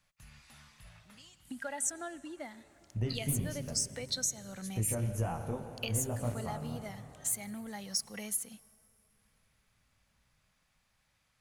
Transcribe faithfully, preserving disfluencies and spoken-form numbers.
Mi corazón olvida, y asilo de tus pechos se adormece. Eso que fue la vida se anubla y oscurece.